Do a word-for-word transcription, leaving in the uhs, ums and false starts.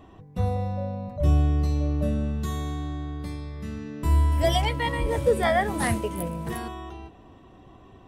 गले में पहनेगा तो ज्यादा रोमांटिक लगेगा।